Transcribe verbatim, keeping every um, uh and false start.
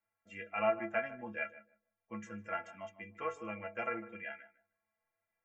a l'art britànic modern, concentrant-se en els pintors de l'Anglaterra victoriana.